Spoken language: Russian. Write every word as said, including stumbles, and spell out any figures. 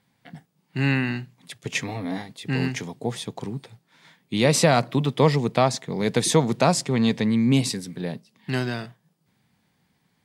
Mm. Типа, почему? А, типа, mm. у чуваков все круто. И я себя оттуда тоже вытаскивал. И это все вытаскивание, это не месяц, блядь. Ну да.